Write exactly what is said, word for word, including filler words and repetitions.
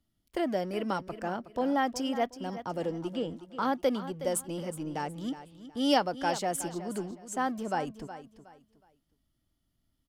ಚಿತ್ರದ ನಿರ್ಮಾಪಕ ಪೊಲ್ಲಾಚಿ ರತ್ನಂ ಅವರೊಂದಿಗೆ ಆತನಿಗಿದ್ದ ಸ್ನೇಹದಿಂದಾಗಿ ಈ ಅವಕಾಶ ಸಿಗುವುದು ಸಾಧ್ಯವಾಯಿತು.